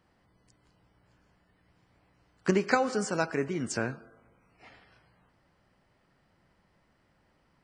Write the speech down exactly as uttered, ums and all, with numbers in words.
Când îi cauți însă la credință,